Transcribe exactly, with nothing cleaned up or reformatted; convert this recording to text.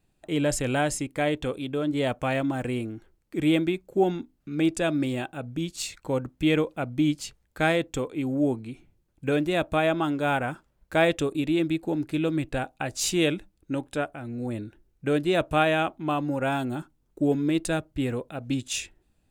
ila Selasi kaeto idonj e apaya maring. Riembi kuom mita mia abich kod piero abich kaeto iwuogi. Donj e apaya ma Ngara kaeto iriembi kuom kilomita achiel nukta ang'wen. Donj e apaya ma Murang'a kuom mita piero abich.